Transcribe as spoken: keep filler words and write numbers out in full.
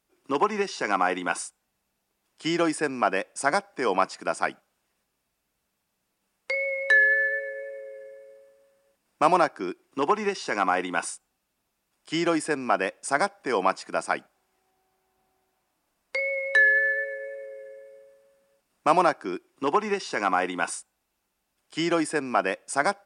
上り列車が参ります。黄色い線まで下がってお待ちください。まもなく上り列車が参ります。黄色い線まで下がってお待ちください。まもなく上り列車が参ります。黄色い線まで下がって